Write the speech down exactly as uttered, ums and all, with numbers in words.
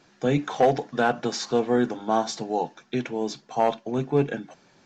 They called that discovery the masterwork. It was part liquid and